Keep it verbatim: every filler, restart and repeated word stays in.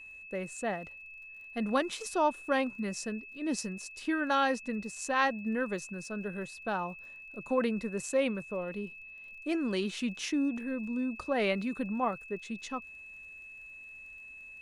they said, and when she saw frankness and innocence tyrannized into sad nervousness under her spell, according to the same authority, inly she chewed her blue clay, and you could mark that she chuckled.